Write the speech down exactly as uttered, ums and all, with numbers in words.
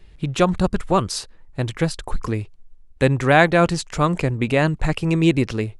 He jumped up at once and dressed quickly, then dragged out his trunk and began packing immediately.